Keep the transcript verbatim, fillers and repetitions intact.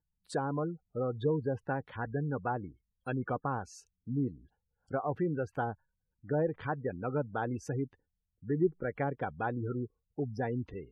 चामल र जौ जस्ता खाद्यान्न बाली अनि कपास, नील र अफिम जस्ता गैर खाद्य नगद बाली सहित विविध प्रकारका बालीहरू उब्जाइन्थे।